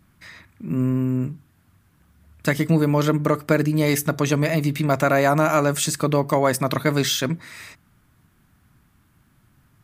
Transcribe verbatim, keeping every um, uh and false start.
Mm, tak jak mówię, może Brock Purdy nie jest na poziomie M V P Matta Ryana, ale wszystko dookoła jest na trochę wyższym.